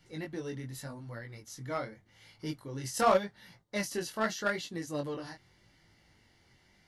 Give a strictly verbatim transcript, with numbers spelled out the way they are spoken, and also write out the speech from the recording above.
inability to tell him where he needs to go. Equally so, Esther's frustration is levelled at